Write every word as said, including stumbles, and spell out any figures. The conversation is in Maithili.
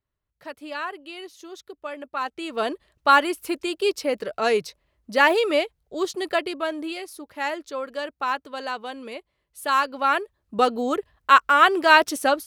खथियार गिर शुष्क पर्णपाती वन पारिस्थितिकी क्षेत्र अछि जाहिमे उष्णकटिबन्धीय सुखायल चौड़गर पात वला वनमे सागवान, बगूर आ आन गाछसब